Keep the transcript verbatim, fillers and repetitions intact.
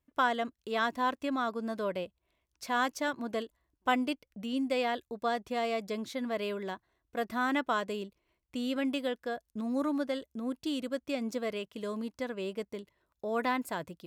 പാലം യാഥാർത്ഥ്യമാകുന്നതോടെ ഝാഝ മുതൽ പണ്ഡിറ്റ് ദീൻദയാൽ ഉപാധ്യായ ജംഗ്ഷൻ വരെയുള്ള പ്രധാന പാതയിൽ തീവണ്ടികൾക്ക് നൂറ് മുതൽ നൂറ്റിയിരുപത്തിയഞ്ച് വരെ കിലോമീറ്റർ വേഗത്തിൽ ഓടാൻ സാധിക്കും.